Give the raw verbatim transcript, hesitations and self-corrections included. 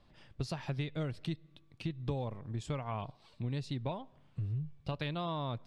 بصح هذه ايرث كي كي تدور بسرعه مناسبه تعطينا